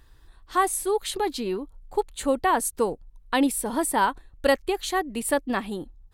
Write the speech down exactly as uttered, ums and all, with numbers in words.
हा सूक्ष्मजीव खूप छोटा असतो आणि सहसा प्रत्यक्षात दिसत नाही.